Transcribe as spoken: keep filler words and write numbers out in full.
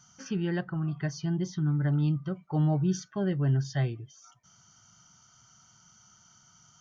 Recibió la comunicación de su nombramiento como obispo de Buenos Aires.